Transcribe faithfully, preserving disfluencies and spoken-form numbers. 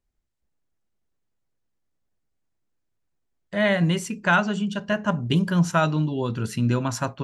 É, nesse caso a gente até tá bem cansado um do outro, assim, deu uma saturada